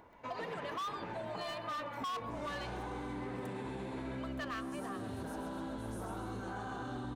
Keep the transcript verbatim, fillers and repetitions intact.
เพราะมันอยู่ในห้องกูไงมาครอบครัวเลยมึงจะล้างไม่ล้าง